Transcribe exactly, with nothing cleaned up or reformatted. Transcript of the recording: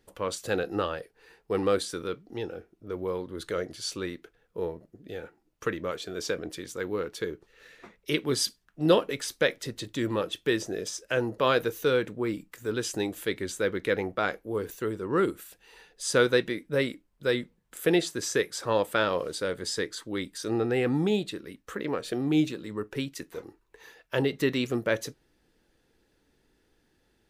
past ten at night, when most of the, you know, the world was going to sleep, or, you know, pretty much in the seventies they were too. It was not expected to do much business, and by the third week, the listening figures they were getting back were through the roof. So they be, they they finished the six half hours over six weeks, and then they immediately, pretty much immediately repeated them, and it did even better.